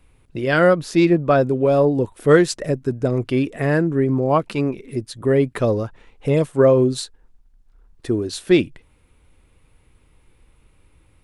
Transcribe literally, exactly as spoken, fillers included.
The Arab seated by the well looked first at the donkey and, remarking its gray color, half rose to his feet.